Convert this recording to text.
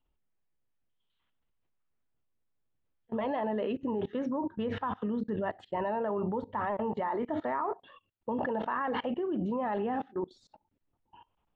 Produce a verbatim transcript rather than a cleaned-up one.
كمان انا لقيت ان الفيسبوك بيدفع فلوس دلوقتي، يعني انا لو البوست عندي عليه تفاعل ممكن افعل حاجه ويديني عليها فلوس.